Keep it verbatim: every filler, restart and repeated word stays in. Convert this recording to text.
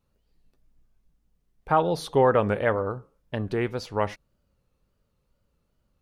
Powell scored on the error, and Davis rushed.